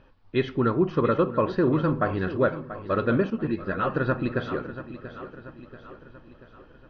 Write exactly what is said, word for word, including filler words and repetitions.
És conegut sobretot pel seu ús en pàgines web, però també s'utilitza en altres aplicacions.